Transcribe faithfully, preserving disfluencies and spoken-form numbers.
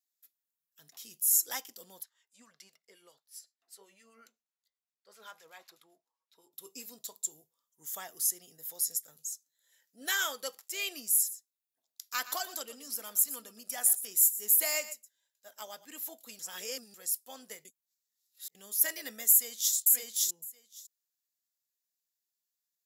and kids. Like it or not, Yul did a lot. So Yul doesn't have the right to do to, to even talk to Rufai Oseni in the first instance. Now the thing is, according to the news that I'm seeing on the media space, they said that our beautiful Queen Naomi responded, you know, sending a message straight to